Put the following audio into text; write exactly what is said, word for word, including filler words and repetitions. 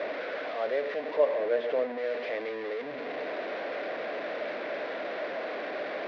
Are there food court or restaurant near Canning Lane?